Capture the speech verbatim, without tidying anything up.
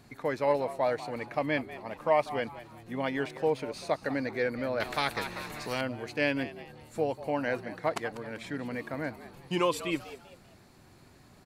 Decoys out a little farther, so when they come in on a crosswind, you want yours closer to suck them in to get in the middle of that pocket. So then we're standing full of corn that hasn't been cut yet. We're going to shoot them when they come in. You know, Steve,